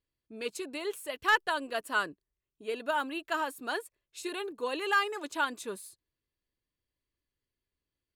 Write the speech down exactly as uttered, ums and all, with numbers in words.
مےٚ چھ دل سٮ۪ٹھاہ تنٛگ گژھان ییٚلہ بہٕ امریکہس منٛز شرین گولہِ لاینہِ وٕچھان چھُس۔